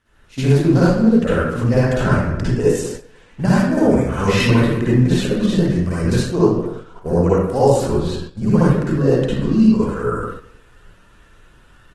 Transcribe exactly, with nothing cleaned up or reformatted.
She has been left in the dark from that time to this, not knowing how she might have been misrepresented by Miss Gwilt, or what falsehoods you might be led to believe of her.